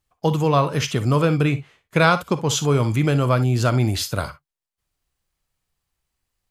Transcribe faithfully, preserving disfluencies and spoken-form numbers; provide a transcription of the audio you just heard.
odvolal ešte v novembri, krátko po svojom vymenovaní za ministra.